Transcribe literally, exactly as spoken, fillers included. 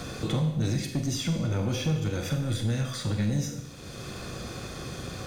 Pourtant, des expéditions à la recherche de la fameuse mer s'organisent